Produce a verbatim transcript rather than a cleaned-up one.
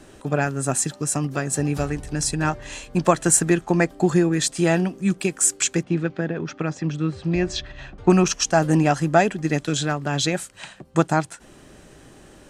cobradas à circulação de bens a nível internacional. Importa saber como é que correu este ano e o que é que se perspectiva para os próximos doze meses. Connosco está Daniel Ribeiro, diretor-geral da AGEF. Boa tarde.